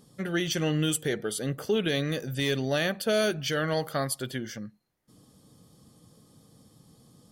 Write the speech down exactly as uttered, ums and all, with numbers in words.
and regional newspapers, including the Atlanta Journal-Constitution.